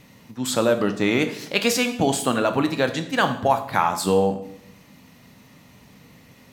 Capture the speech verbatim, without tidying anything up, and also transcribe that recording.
do celebrity e che si è imposto nella politica argentina un po' a caso.